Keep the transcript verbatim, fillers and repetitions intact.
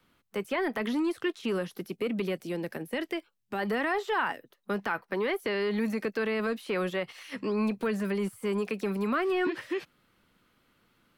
Татьяна также не исключила, что теперь билеты ее на концерты подорожают. Вот так, понимаете? Люди, которые вообще уже не пользовались никаким вниманием.